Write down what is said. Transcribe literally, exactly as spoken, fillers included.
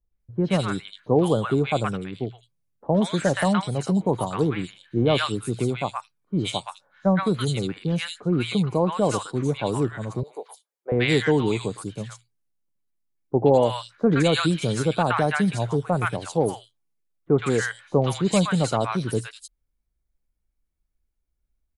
阶段里走稳规划的每一步，同时在当前的工作岗位里也要仔细规划、计划，让自己每天可以更高效地处理好日常的工作，每日都有所提升。不过，这里要提醒一个大家经常会犯的小错误，就是总习惯性的把自己的